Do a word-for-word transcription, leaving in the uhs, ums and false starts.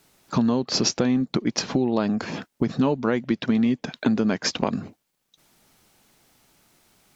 A note sustained to its full length, with no break between it and the next one.